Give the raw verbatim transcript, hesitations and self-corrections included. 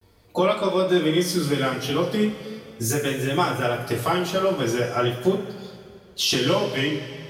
כל הכבוד ויניסיוס ולאנצ'לוטי, זה בנזמה, זה על הכתפיים שלו וזה אליפות שלו,